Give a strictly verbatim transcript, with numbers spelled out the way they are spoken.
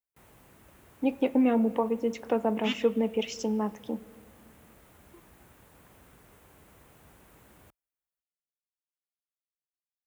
Nikt nie umiał mu powiedzieć, kto zabrał ślubny pierścień matki.